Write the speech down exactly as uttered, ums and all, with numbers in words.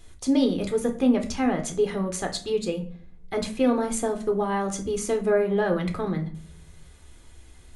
To me it was a thing of terror to behold such beauty, and feel myself the while to be so very low and common.